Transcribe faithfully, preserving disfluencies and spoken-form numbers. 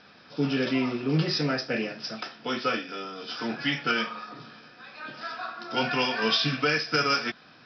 pugile di lunghissima esperienza. Poi sai, eh, sconfitte contro Sylvester e